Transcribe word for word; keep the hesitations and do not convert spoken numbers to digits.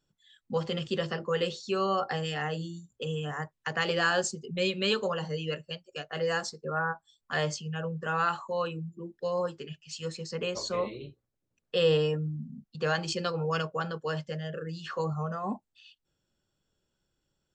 Vos tenés que ir hasta el colegio, eh, ahí, eh, a, a tal edad, se te- medio, medio como las de Divergente, que a tal edad se te va a designar un trabajo y un grupo y tenés que sí o sí hacer Ok. eso. eh, y te van diciendo como, bueno, cuándo puedes tener hijos o no.